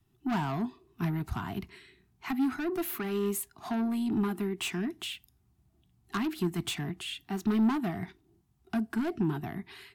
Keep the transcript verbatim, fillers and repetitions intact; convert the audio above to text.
"Well," I replied, "have you heard the phrase, Holy Mother Church? I view the Church as my mother, a good mother,